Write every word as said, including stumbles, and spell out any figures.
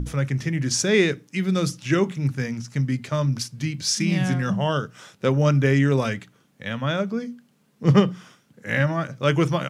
And I continue to say it, even those joking things can become deep seeds yeah. in your heart that one day you're like, am I ugly? Am I? Like with my,